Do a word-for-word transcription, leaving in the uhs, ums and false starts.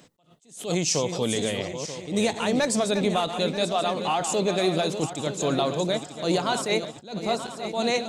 पच्चीस सौ ही शो खोले गए हैं। इनके आईमैक्स वर्जन की बात करते हैं तो अराउंड आठ सौ के करीब गाइस कुछ टिकट सोल्ड आउट हो गए और यहाँ से लगभग पौने